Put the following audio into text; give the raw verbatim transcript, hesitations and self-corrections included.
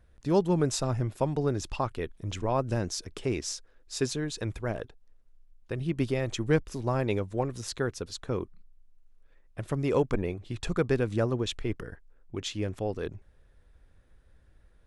The old woman saw him fumble in his pocket and draw thence a case, scissors, and thread. Then he began to rip the lining of one of the skirts of his coat, and from the opening he took a bit of yellowish paper, which he unfolded.